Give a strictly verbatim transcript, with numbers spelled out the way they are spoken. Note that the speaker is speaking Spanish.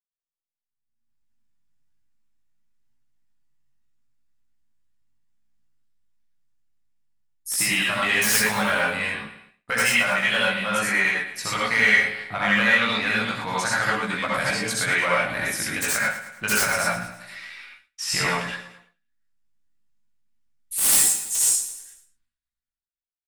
Sí, yo también sé cómo era bien. Pues sí, también era la misma serie, solo que a mí me dieron los días me tocó sacarlos de mis vacaciones, pero igual, eh, estoy desca- descansando. Sí, hombre.